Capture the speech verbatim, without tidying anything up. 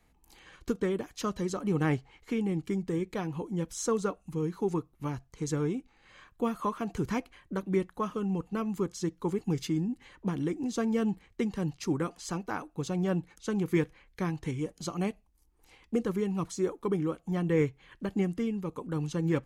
Thực tế đã cho thấy rõ điều này khi nền kinh tế càng hội nhập sâu rộng với khu vực và thế giới. Qua khó khăn thử thách, đặc biệt qua hơn một năm vượt dịch covid mười chín, bản lĩnh doanh nhân, tinh thần chủ động sáng tạo của doanh nhân, doanh nghiệp Việt càng thể hiện rõ nét. Biên tập viên Ngọc Diệu có bình luận nhan đề đặt niềm tin vào cộng đồng doanh nghiệp,